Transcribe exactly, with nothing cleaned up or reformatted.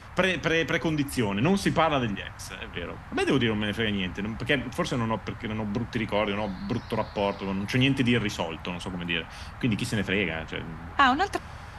pre, pre, precondizione, non si parla degli ex, è vero. A me devo dire non me ne frega niente, non, perché forse non ho, perché non ho brutti ricordi, non ho brutto rapporto, non c'è niente di irrisolto, non so come dire. Quindi chi se ne frega, cioè... Ah, un'altra